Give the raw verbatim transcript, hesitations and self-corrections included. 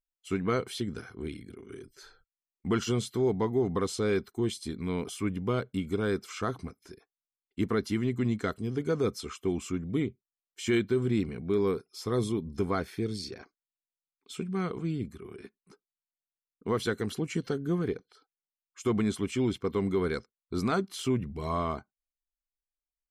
Судьба всегда выигрывает. Большинство богов бросает кости, но судьба играет в шахматы, и противнику никак не догадаться, что у судьбы все это время было сразу два ферзя. Судьба выигрывает. Во всяком случае, так говорят. Что бы ни случилось, потом говорят: знать судьба.